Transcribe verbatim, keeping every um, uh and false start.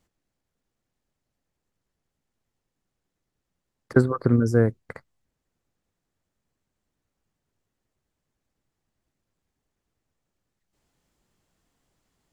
تظبط المزاج.